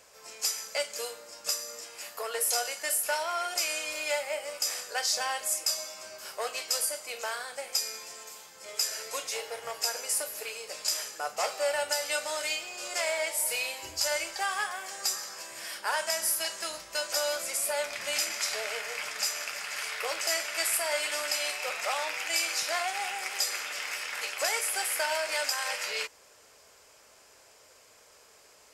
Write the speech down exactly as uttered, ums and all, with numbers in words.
E tu, con le solite storie, lasciarsi ogni due settimane, bugie per non farmi soffrire, ma a volte era meglio morire. Sincerità, adesso è tutto così semplice, con te che sei l'unico complice di questa storia magica.